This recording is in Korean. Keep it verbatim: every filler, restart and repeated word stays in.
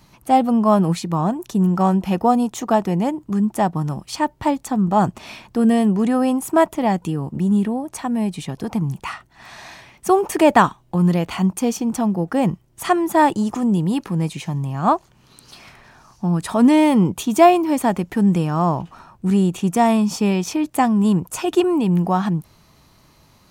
짧은 건 오십 원, 긴 건 백 원이 추가되는 문자번호 샵 팔천 번 또는 무료인 스마트 라디오 미니로 참여해 주셔도 됩니다. 송투게더 오늘의 단체 신청곡은 삼사이구 님이 보내주셨네요. 어, 저는 디자인 회사 대표인데요. 우리 디자인실 실장님, 책임님과 함께